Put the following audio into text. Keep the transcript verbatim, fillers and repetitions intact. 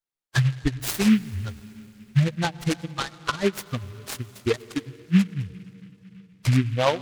I have been seeing her. I have not taken my eyes from her since the evening. Do you know